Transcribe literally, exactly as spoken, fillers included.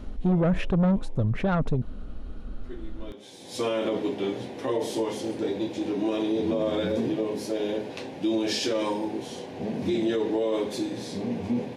He rushed amongst them, shouting, pretty much sign up with the pro sources, they get you the money and all that, you know what I'm saying? Doing shows, getting your royalties.